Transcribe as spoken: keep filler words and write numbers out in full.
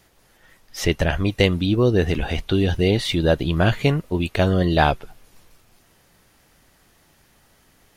Se transmite en vivo desde los estudios de Ciudad Imagen ubicado en la Av.